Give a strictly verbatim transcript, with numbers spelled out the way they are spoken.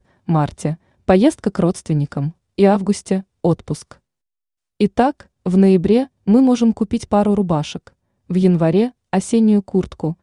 марте – поездка к родственникам и августе – отпуск. Итак, в ноябре мы можем купить пару рубашек, в январе – осеннюю куртку,